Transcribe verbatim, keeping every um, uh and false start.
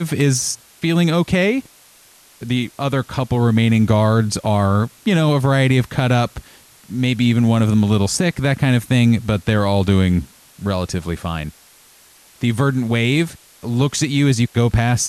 is feeling okay. The other couple remaining guards are, you know, a variety of cut up, maybe even one of them a little sick, that kind of thing, but they're all doing relatively fine. The Verdant Wave looks at you as you go past